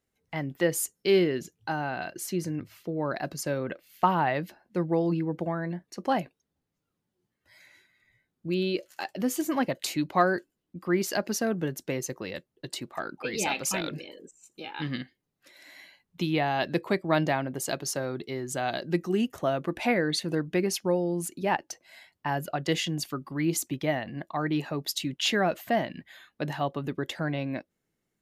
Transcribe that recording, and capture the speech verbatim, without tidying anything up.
And this is uh, season four, episode five, The Role You Were Born to Play. We, uh, this isn't like a two-part Grease episode, but it's basically a, a two-part Grease yeah, episode. Yeah, it kind of is. Yeah. Mm-hmm. The uh, the quick rundown of this episode is uh, the Glee Club prepares for their biggest roles yet. As auditions for Grease begin, Artie hopes to cheer up Finn with the help of the returning